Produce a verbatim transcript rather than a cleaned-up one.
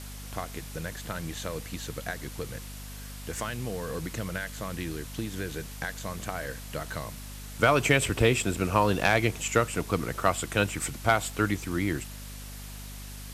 pocket the next time you sell a piece of ag equipment. To find more or become an Axon dealer, please visit axon tire dot com. Valley Transportation has been hauling ag and construction equipment across the country for the past thirty-three years.